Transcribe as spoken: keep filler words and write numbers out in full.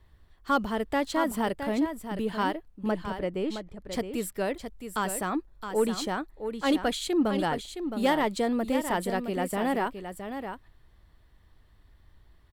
हा भारताच्या झारखंड, बिहार, मध्य प्रदेश, छत्तीसगड, आसाम, ओडिशा आणि पश्चिम बंगाल या राज्यांमध्ये साजरा केला जाणारा